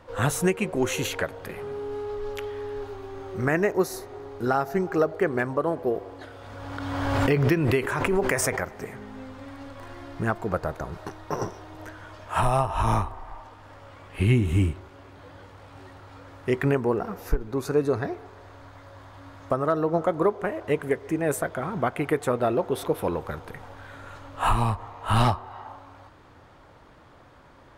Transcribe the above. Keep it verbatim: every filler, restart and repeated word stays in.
हंसने की कोशिश करते। मैंने उस लाफिंग क्लब के मेंबरों को एक दिन देखा कि वो कैसे करते हैं। मैं आपको बताता हूँ। हा हा ही ही एक ने बोला, फिर दूसरे जो हैं, पंद्रह लोगों का ग्रुप है, एक व्यक्ति ने ऐसा कहा, बाकी के चौदह लोग उसको फॉलो करते। हा हा